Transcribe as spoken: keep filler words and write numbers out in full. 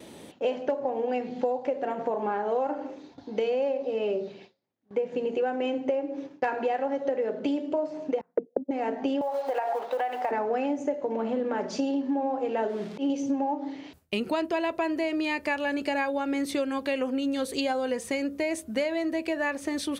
Esto con un enfoque transformador de eh, definitivamente cambiar los estereotipos de aspectos negativos de la cultura nicaragüense, como es el machismo, el adultismo. En cuanto a la pandemia, Carla Nicaragua mencionó que los niños y adolescentes deben de quedarse en sus